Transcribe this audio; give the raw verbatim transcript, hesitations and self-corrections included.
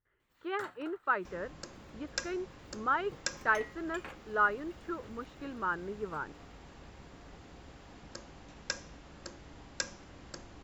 کینٛہہ in Fighter, یِتھ کٔنۍ مائیک ٹائسنَس لایُن چھُ مُشکِل ماننہٕ یِوان۔